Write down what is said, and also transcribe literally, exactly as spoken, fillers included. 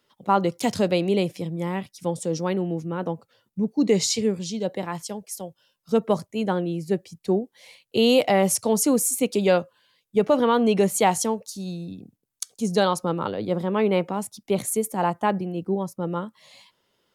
On parle de quatre-vingt mille infirmières qui vont se joindre au mouvement. Donc, beaucoup de chirurgies, d'opérations qui sont reportées dans les hôpitaux. Et euh, ce qu'on sait aussi, c'est qu'il n'y a, il y a pas vraiment de négociation qui, qui se donne en ce moment. Là. Il y a vraiment une impasse qui persiste à la table des négos en ce moment.